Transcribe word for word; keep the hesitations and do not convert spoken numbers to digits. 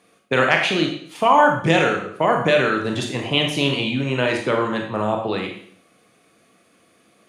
that are actually far better, far better than just enhancing a unionized government monopoly.